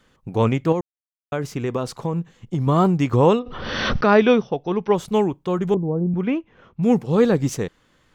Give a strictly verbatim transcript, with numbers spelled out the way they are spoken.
গণিতৰ চিলেবাছখন ইমান দীঘল, কাইলৈ সকলো প্ৰশ্নৰ উত্তৰ দিব নোৱাৰিম বুলি মোৰ ভয় লাগিছে।